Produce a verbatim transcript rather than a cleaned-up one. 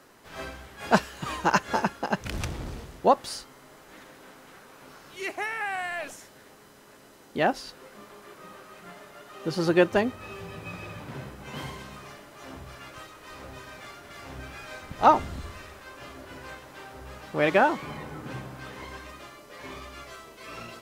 Whoops. Yes! Yes? This is a good thing? Oh. Way to go.